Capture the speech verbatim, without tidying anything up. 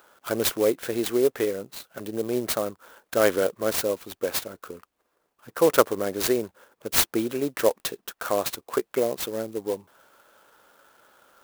I must wait for his reappearance, and in the meantime divert myself as best I could. I caught up a magazine, but speedily dropped it to cast a quick glance around the room.